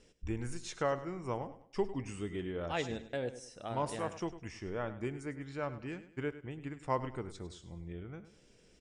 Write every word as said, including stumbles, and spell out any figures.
Denizi çıkardığın zaman çok ucuza geliyor her şey. Aynen, evet. Masraf yani çok düşüyor. Yani denize gireceğim diye diretmeyin, gidip fabrikada çalışın onun yerine.